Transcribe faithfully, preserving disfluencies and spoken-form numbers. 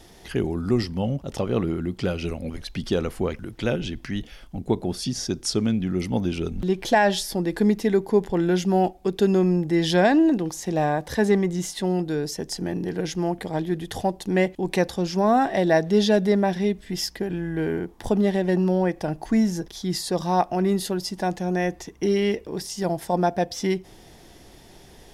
Créologement à travers le, le C L A G. Alors on va expliquer à la fois le C L A G et puis en quoi consiste cette semaine du logement des jeunes. Les C L A G sont des comités locaux pour le logement autonome des jeunes. Donc c'est la treizième édition de cette semaine des logements qui aura lieu du trente mai au quatre juin. Elle a déjà démarré puisque le premier événement est un quiz qui sera en ligne sur le site internet et aussi en format papier